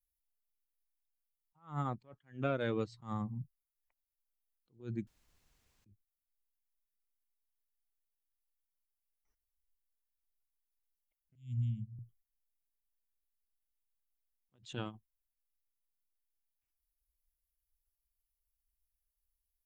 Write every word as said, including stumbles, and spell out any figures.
हाँ हाँ, थोड़ा ठंडा रहे बस, हाँ। तो कोई दिक्कत। हम्म हम्म। अच्छा।